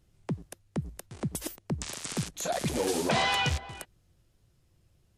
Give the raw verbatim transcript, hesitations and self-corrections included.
Techno rock.